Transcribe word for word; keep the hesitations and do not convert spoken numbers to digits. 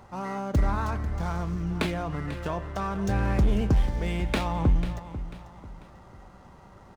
รักคำเดียวมันจบตอนไหนไม่ต้อง